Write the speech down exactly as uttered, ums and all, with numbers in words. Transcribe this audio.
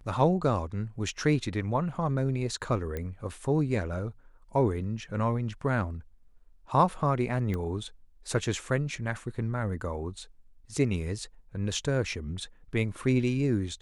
The whole garden was treated in one harmonious colouring of full yellow, orange and orange-brown. Half-hardy annuals, such as French and African marigolds, zinnias and nasturtiums, being freely used.